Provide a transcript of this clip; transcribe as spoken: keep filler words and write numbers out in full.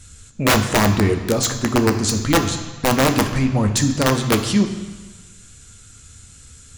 One fine day at dusk, the girl disappears, and I get paid my two thousand I Q.